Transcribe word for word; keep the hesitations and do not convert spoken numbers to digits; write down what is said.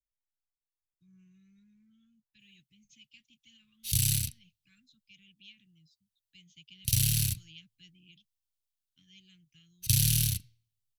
Mm, pero yo pensé que a ti te daban un día de descanso, que era el viernes. Pensé que de pronto podías pedir adelantado.